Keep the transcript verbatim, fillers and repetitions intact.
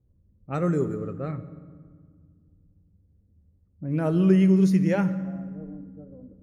ಆರೋಳಿ ಹೋಗಿ ಬರುತ್ತಾ? ಇನ್ನು ಅಲ್ಲೂ ಈಗ ಉದುರಿಸಿದೆಯಾ?